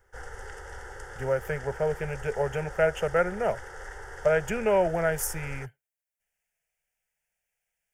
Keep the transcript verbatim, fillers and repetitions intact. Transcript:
Do I think Republican or Democrats are better? No. But I do know when I see